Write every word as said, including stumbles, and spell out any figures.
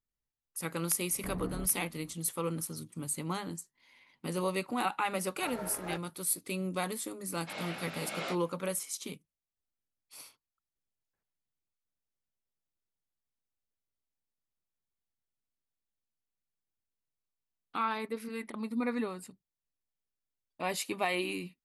Só que eu não sei se acabou dando certo. A gente não se falou nessas últimas semanas. Mas eu vou ver com ela. Ai, mas eu quero ir no cinema. Tô- tem vários filmes lá que estão em cartaz que eu tô louca pra assistir. Ai, deve tá muito maravilhoso. Eu acho que vai.